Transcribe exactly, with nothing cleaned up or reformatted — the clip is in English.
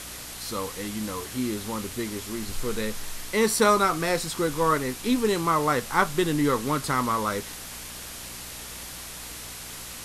So, and you know, he is one of the biggest reasons for that. And selling out Madison Square Garden. And even in my life, I've been in New York one time in my life.